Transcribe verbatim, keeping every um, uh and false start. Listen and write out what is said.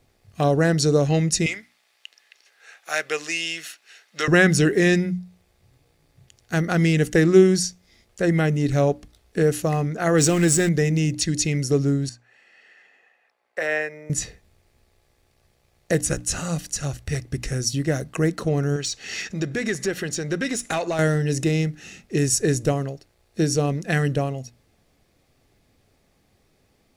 Uh, Rams are the home team. I believe the Rams are in. I, I mean, if they lose, they might need help. If um, Arizona's in, they need two teams to lose. And it's a tough, tough pick because you got great corners. And the biggest difference and the biggest outlier in this game is is Darnold, is um Aaron Donald.